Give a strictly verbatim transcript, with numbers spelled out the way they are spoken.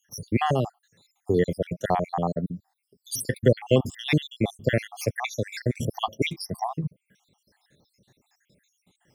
אז מה? ואתה עוסק בהרבה דברים שמעשה השקה של לכם חברת וויקס, נכון?